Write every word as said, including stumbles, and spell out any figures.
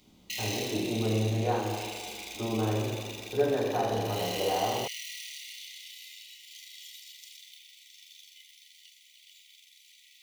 อันนี้คืออุมันเรื่องรู้ไหมเรื่องนั้นกลายเป็นอะไรไปแล้ว